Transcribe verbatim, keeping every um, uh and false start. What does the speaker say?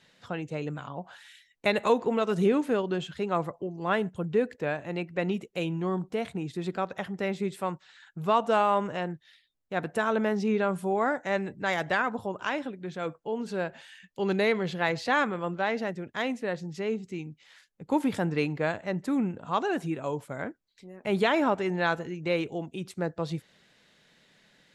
gewoon niet helemaal. En ook omdat het heel veel dus ging over online producten. En ik ben niet enorm technisch. Dus ik had echt meteen zoiets van, wat dan? En ja, betalen mensen hier dan voor? En nou ja, daar begon eigenlijk dus ook onze ondernemersreis samen. Want wij zijn toen eind twintig zeventien koffie gaan drinken. En toen hadden we het hierover. Ja. En jij had inderdaad het idee om iets met passief